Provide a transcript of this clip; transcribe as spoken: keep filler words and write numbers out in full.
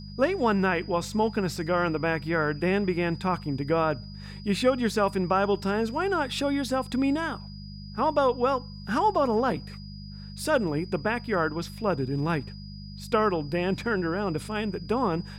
Late one night, while smoking a cigar in the backyard, Dan began talking to God. "You showed yourself in Bible times. Why not show yourself to me now? How about, well, how about a light?" Suddenly, the backyard was flooded in light. Startled, Dan turned around to find that Dawn